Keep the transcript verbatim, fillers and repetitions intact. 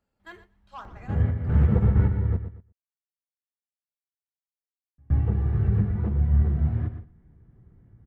งั้นถอดไปก็ได้